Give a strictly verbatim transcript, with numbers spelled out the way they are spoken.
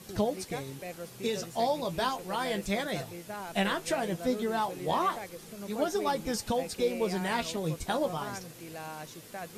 Colts game is all about Ryan Tannehill, and I'm trying to figure out why. It wasn't like this Colts game was a nationally televised.